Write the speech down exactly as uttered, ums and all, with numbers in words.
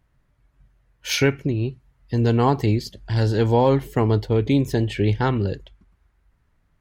Shripney, in the northeast, has evolved from a thirteenth century hamlet.